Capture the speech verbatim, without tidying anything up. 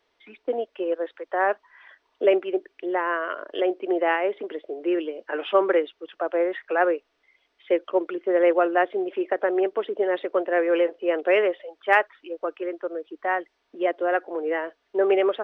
existen y que respetar la, la, la intimidad es imprescindible. A los hombres, pues su papel es clave. Ser cómplice de la igualdad significa también posicionarse contra la violencia en redes, en chats y en cualquier entorno digital, y a toda la comunidad. No miremos